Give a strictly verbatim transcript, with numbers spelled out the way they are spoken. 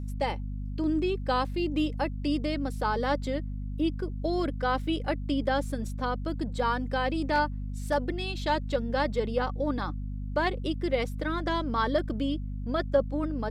आस्तै तुं'दी काफी दी हट्टी दे मसाला च इक होर काफी हट्टी दा संस्थापक जानकारी दा सभनें शा चंगा जरिया होना, पर इक रेस्तरां दा मालक बी म्हत्तवपूर्ण